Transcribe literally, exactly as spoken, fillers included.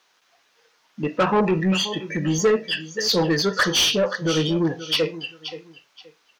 Les parents d'Auguste Kubizek sont des Autrichiens d'origine tchèque.